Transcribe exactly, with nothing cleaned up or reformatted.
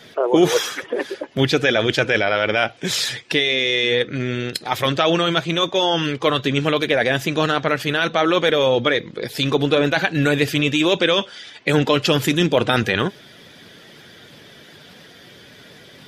Ah, bueno, Uf, bueno. mucha tela, mucha tela, la verdad. Que mmm, afronta uno, imagino, con, con optimismo lo que queda. Quedan cinco jornadas para el final, Pablo, pero, hombre, cinco puntos de ventaja. No es definitivo, pero es un colchoncito importante, ¿no?